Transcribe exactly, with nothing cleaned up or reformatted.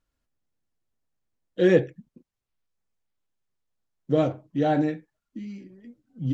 Evet, var. Yani e,